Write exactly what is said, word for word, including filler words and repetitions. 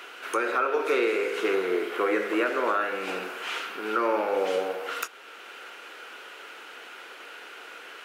Pues algo que, que, que hoy en día no hay, no...